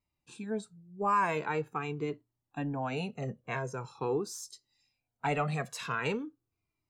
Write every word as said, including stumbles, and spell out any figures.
Here's why I find it annoying. And as a host, I don't have time